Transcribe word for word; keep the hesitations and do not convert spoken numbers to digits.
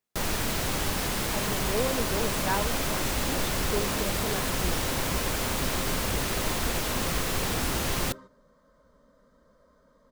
As in jonge jonge frou was hús donkere van achteren.